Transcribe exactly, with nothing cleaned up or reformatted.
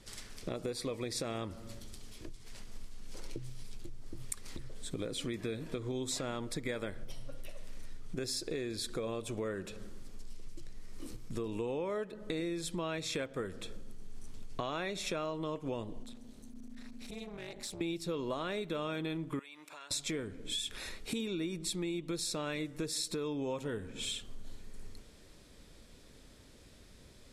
at this lovely psalm. So let's read the, the whole psalm together. This is God's word. The Lord is my shepherd. I shall not want. He makes me to lie down in green pastures. He leads me beside the still waters.